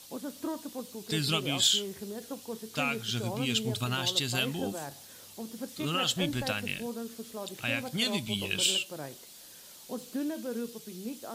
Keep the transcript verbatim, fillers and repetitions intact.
Ty zrobisz tak, że wybijesz mu dwanaście zębów? To zadasz mi pytanie. A jak nie wybijesz?